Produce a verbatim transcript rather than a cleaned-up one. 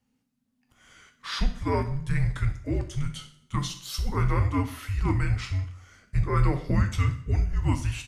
Schubladendenken ordnet das Zueinander vieler Menschen in einer heute unübersichtlichen